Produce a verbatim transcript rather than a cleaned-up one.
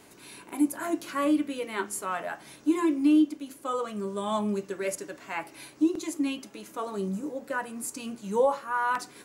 And it's okay to be an outsider. You don't need to be following along with the rest of the pack. You just need to be following your gut instinct, your heart,